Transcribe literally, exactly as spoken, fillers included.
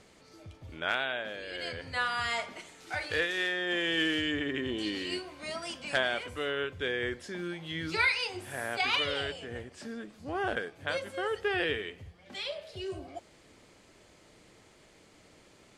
Nice. You did not. Are you? Hey. Did you really do Happy this? birthday to you. You're insane. Happy birthday to you. What? Happy this birthday. Is, thank you.